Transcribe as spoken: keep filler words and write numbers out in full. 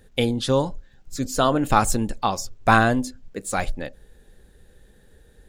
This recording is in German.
Angel zusammenfassend als Band bezeichnet.